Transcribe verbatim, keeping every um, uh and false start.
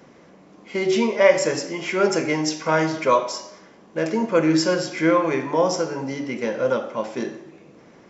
Hedging acts as insurance against price drops, letting producers drill with more certainty they can earn a profit.